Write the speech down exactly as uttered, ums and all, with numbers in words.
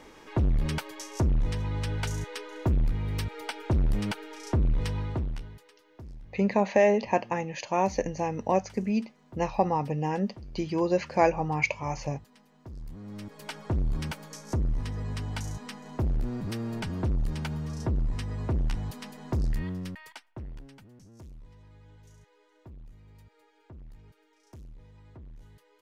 Pinkerfeld hat eine Straße in seinem Ortsgebiet nach Hommer benannt, die Josef-Körl-Hommer-Straße.